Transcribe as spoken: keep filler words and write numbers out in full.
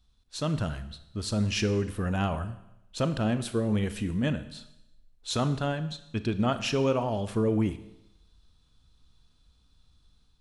Sometimes the sun showed for an hour, sometimes for only a few minutes. Sometimes it did not show at all for a week.